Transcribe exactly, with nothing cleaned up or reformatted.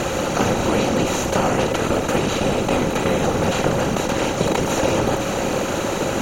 I've really started to appreciate imperial measurements. You could say